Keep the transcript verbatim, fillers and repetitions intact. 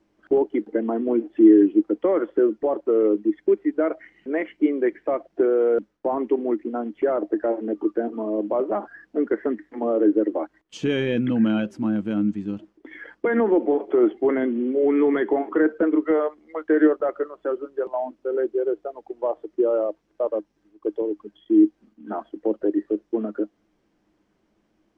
cu ochii pe mai mulți jucători, se poartă discuții, dar neștiind exact cuantumul financiar pe care ne putem baza, încă suntem rezervați. Ce nume ați mai avea în vizor? Păi nu vă pot spune un nume concret, pentru că ulterior, dacă nu se ajunge la o înțelegere, să nu cumva să fie afectat atât jucătorul cât și na, suporterii să spună că